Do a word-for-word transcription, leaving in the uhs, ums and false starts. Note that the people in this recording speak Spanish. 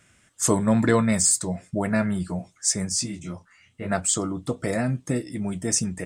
Fue un hombre honesto, buen amigo, sencillo, en absoluto pedante y muy desinteresado.